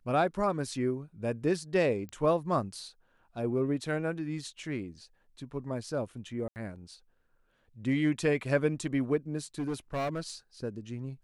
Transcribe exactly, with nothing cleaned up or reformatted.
But I promise you that this day, twelve months, I will return under these trees to put myself into your hands." "Do you take heaven to be witness to this promise?" said the genie.